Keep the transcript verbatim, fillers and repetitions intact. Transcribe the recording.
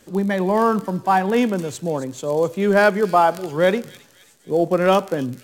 We may learn from Philemon this morning. So if you have your Bibles ready, you open it up and